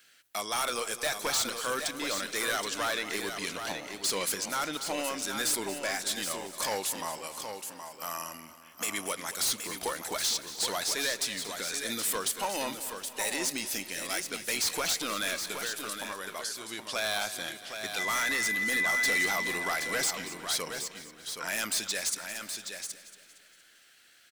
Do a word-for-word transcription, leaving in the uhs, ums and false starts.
A lot of the, if that question occurred to me on a day that I was writing, it would be in the poem. So if it's not in the poem, then this little batch, you know, called from all of them. Um, maybe it wasn't like a super important question. So I say that to you because in the first poem, that is me thinking, like the base question on that, the very first poem I read about Sylvia Plath, and if the line is in a minute, I'll tell you how Little Riding rescued her. So I am suggesting. I am suggesting.